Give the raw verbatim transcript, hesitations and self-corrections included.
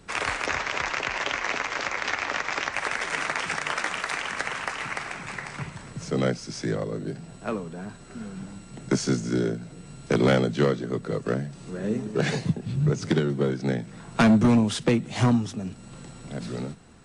So nice to see all of you. Hello, Don. This is the Atlanta, Georgia hookup, right? Right. Let's get everybody's name. I'm Bruno Spate Helmsman. Hi, Bruno.